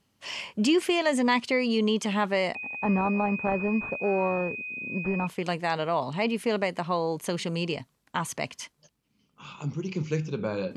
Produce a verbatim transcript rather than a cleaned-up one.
Do you feel as an actor you need to have a an online presence, or do you not feel like that at all? How do you feel about the whole social media aspect? I'm pretty conflicted about it.